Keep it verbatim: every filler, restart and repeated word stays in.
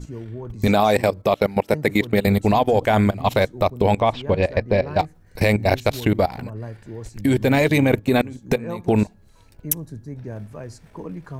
niin ne aiheuttaa semmoista, että tekisi mieli niin kuin avokämmen asettaa tuohon kasvojen eteen ja henkäistä syvään. Yhtenä esimerkkinä nyt niin kuin